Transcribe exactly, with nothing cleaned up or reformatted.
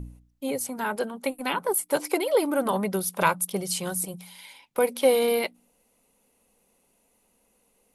E assim, nada, não tem nada assim. Tanto que eu nem lembro o nome dos pratos que eles tinham, assim. Porque